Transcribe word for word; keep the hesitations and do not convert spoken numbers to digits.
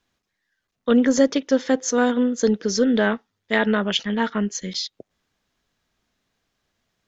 Ungesättigte Fettsäuren sind gesünder, werden aber schneller ranzig.